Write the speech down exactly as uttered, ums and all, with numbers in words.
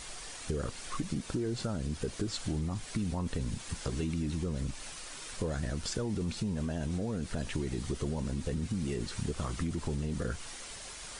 There are pretty clear signs that this will not be wanting if the lady is willing, for I have seldom seen a man more infatuated with a woman than he is with our beautiful neighbor.